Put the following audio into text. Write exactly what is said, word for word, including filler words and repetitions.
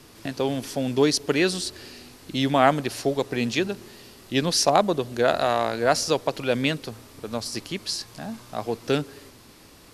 Então foram dois presos e uma arma de fogo apreendida. E no sábado, gra graças ao patrulhamento das nossas equipes, né, a Rotan